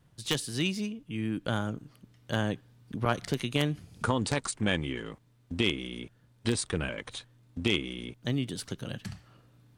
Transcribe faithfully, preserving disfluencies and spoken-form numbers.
It's just as easy. You uh, uh, right click again. Context menu. D. Disconnect. D. And you just click on it.